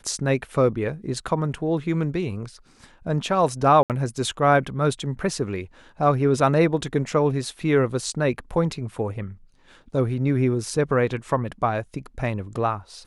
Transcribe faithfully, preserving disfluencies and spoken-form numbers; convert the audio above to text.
Snake phobia is common to all human beings, and Charles Darwin has described most impressively how he was unable to control his fear of a snake pointing for him, though he knew he was separated from it by a thick pane of glass.